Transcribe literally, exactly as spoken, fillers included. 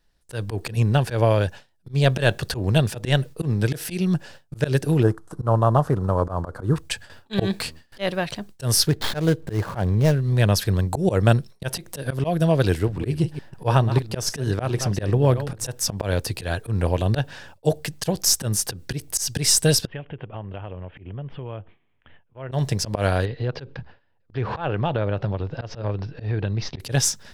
boken innan, för jag var mer beredd på tonen, för det är en underlig film, väldigt olikt någon annan film Noah Baumbach har gjort. Mm, och det är det verkligen. Den switchar lite i genre medan filmen går, men jag tyckte överlag den var väldigt rolig, och han lyckas skriva liksom dialog på ett sätt som bara jag tycker är underhållande, och trots dens typ brister, speciellt i typ andra halvan av filmen, så var det någonting som bara jag typ blev charmad över att den var lite, alltså, hur den misslyckades.